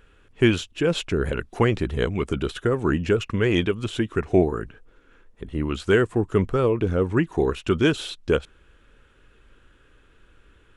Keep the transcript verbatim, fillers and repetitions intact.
His jester had acquainted him with the discovery just made of the secret hoard, and he was therefore compelled to have recourse to this des-